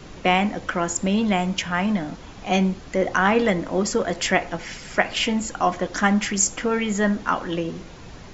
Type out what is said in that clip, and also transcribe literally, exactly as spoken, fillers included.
banned across mainland China, and the island also attracts a fraction of the country's tourism outlay.